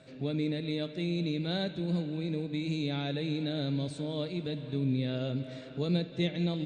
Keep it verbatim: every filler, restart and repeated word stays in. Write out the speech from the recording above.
ومن اليقين ما تهون به علينا مصائب الدنيا ومتعنا